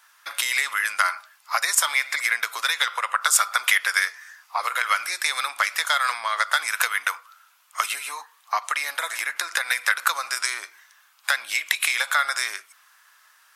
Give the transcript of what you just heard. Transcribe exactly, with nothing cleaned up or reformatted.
கீழே விழுந்தான். அதே சமயத்தில் இரண்டு குதிரைகள் புறப்பட்ட சத்தம் கேட்டது. அவர்கள் வந்தியத்தேவனும் பைத்தியக்காரனுமாகத்தான் இருக்க வேண்டும். ஐயோ, அப்படியென்றால் இருட்டில் தன்னை தடுக்க வந்தது தன் ஈட்டிக்கு இலக்கானது